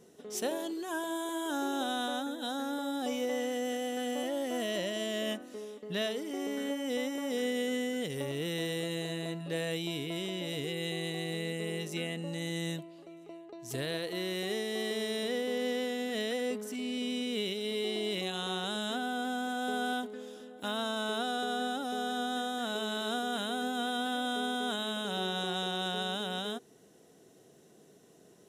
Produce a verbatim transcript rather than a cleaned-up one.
ሰናየ ለይዜን